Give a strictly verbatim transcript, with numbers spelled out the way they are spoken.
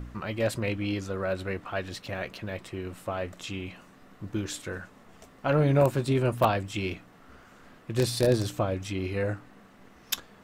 I guess maybe the Raspberry Pi just can't connect to five G booster. I don't even know if it's even five G. It just says it's five G here.